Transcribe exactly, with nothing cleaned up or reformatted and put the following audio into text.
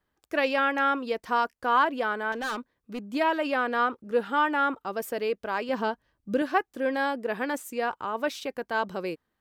क्रयाणां यथा कार् यानानां, विद्यालयानां, गृहाणाम् अवसरे प्रायः बृहत् ऋण ग्रहणस्य आवश्यकता भवेत्।